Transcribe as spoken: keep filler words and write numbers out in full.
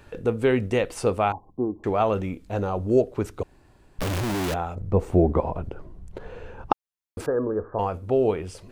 the very depths of our spirituality and our walk with God and who we are before God. I have a family of five boys.